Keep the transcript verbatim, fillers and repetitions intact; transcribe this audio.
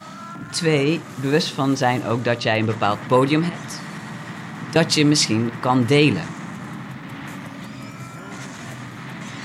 Twee, bewust van zijn ook dat jij een bepaald podium hebt. Dat je misschien kan delen.